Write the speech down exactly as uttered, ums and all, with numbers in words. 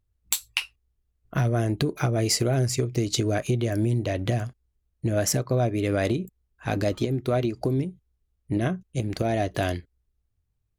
Abantu abaisirwe ahansi y'obuteeki bwa Idi Amin Dada nibabaasa kuba babaire bari ahagati y'emitwaro ikumi na emitwaro ataano.